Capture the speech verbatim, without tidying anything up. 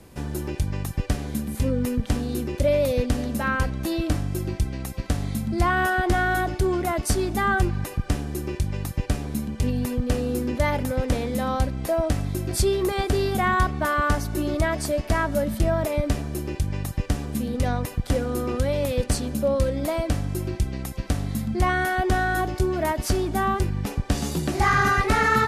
Funghi prelibati, la natura ci dà. In inverno nell'orto cime di rapa, spinace, cavolfiore, finocchio e cipolle, la natura ci dà. La